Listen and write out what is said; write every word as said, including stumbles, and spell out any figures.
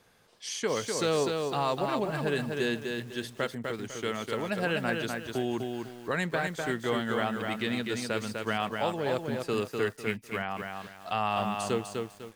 Sure. sure. So, so uh, what uh, I went ahead and did, did just prepping for the show notes, I went ahead and I just pulled running backs who are going around the beginning of the seventh round all the way up until the thirteenth round. Um, so, so